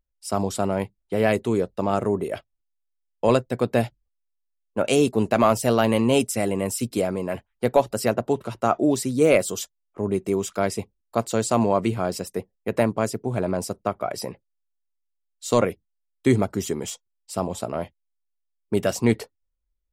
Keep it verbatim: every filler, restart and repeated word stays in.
Samu sanoi ja jäi tuijottamaan Rudia. Oletteko te? No ei, kun tämä on sellainen neitseellinen sikiäminen, ja kohta sieltä putkahtaa uusi Jeesus, Rudi tiuskaisi, katsoi Samua vihaisesti ja tempaisi puhelemensa takaisin. Sori, tyhmä kysymys, Samu sanoi. Mitäs nyt?